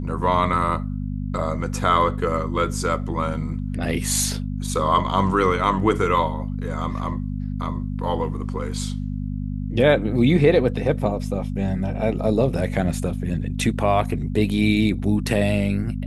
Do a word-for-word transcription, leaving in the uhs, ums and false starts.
Nirvana, uh, Metallica, Led Zeppelin. Nice. So I'm I'm really I'm with it all. Yeah, I'm I'm I'm all over the place. Yeah, well, you hit it with the hip hop stuff, man. I I love that kind of stuff, man. And Tupac and Biggie, Wu-Tang.